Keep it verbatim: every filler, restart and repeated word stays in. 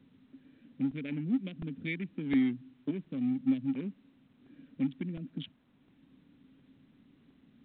Und es wird eine mutmachende Predigt, so wie Ostern mutmachend ist. Und ich bin ganz gespannt.